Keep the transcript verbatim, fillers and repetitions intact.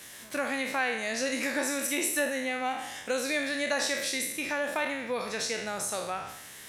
trochę niefajnie, że nikogo z łódzkiej sceny nie ma. Rozumiem, że nie da się wszystkich, ale fajnie by było chociaż jedna osoba.